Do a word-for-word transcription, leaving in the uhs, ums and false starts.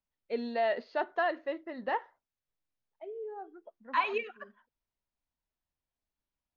ال- الشطة الفلفل ده. ايوه، برافو برافو ايوه. عليكي.